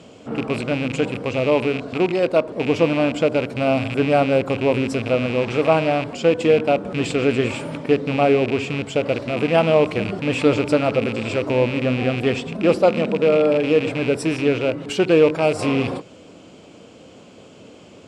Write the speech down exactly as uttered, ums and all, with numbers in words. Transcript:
Pod względem przeciwpożarowym. Drugi etap, ogłoszony mamy przetarg na wymianę kotłowni centralnego ogrzewania. Trzeci etap, myślę, że gdzieś w kwietniu, maju ogłosimy przetarg na wymianę okien. Myślę, że cena to będzie gdzieś około milion, milion dwieście. I ostatnio podjęliśmy decyzję, że przy tej okazji